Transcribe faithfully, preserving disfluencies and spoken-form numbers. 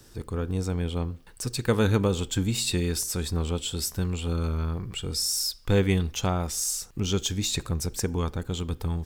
Akurat nie zamierzam. Co ciekawe, chyba rzeczywiście jest coś na rzeczy z tym, że przez pewien czas rzeczywiście koncepcja była taka, żeby tę